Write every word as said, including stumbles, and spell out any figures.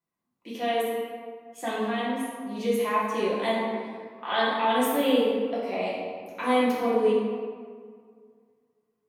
because sometimes you just have to, and hon honestly okay, I am totally